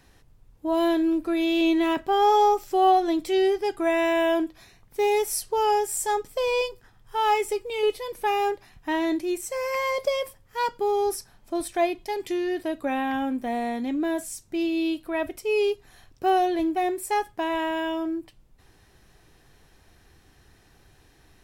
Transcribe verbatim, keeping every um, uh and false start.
One green apple falling to the ground. This was something Isaac Newton found, and he said, if apples fall straight down to the ground, then it must be gravity pulling them southbound.